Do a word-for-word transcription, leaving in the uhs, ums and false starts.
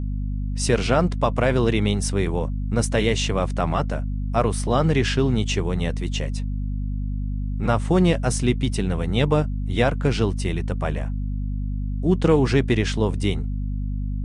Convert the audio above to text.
Сержант поправил ремень своего настоящего автомата, а Руслан решил ничего не отвечать. На фоне ослепительного неба ярко желтели тополя. Утро уже перешло в день.